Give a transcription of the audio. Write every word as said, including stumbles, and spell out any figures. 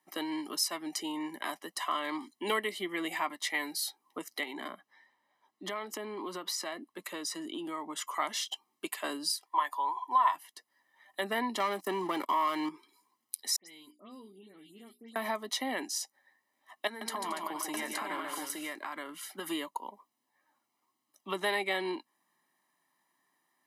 than was seventeen at the time, nor did he really have a chance with Dana. Jonathan was upset because his ego was crushed because Michael laughed. And then Jonathan went on saying, oh, you know, you don't think I have a chance. And then told Michael to get out of, Michael to get out of the vehicle. But then again,